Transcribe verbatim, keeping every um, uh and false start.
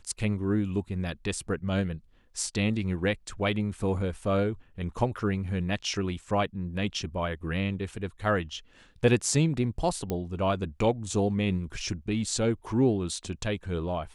its kangaroo look in that desperate moment, standing erect, waiting for her foe, and conquering her naturally frightened nature by a grand effort of courage, that it seemed impossible that either dogs or men should be so cruel as to take her life.